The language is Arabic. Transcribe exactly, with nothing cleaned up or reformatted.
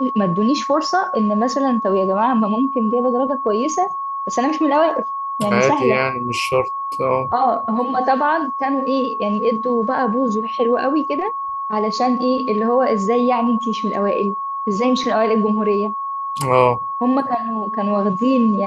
ما ادونيش فرصة ان مثلا طب يا جماعة ما ممكن جايبة درجة كويسة بس انا مش من الاوائل، يعني عادي سهلة. يعني مش شرط اه. اه هم طبعا كانوا ايه يعني ادوا بقى بوز حلو قوي كده، علشان ايه اللي هو ازاي يعني انتي مش من الاوائل، ازاي مش من اوائل الجمهورية. اه هم كانوا كانوا واخدين